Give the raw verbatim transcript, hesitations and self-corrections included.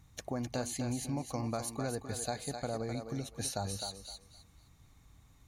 Cuenta asimismo con báscula de pesaje para vehículos pesados.